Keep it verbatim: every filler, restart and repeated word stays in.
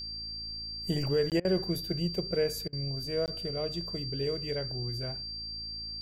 Il guerriero è custodito presso il Museo archeologico ibleo di Ragusa.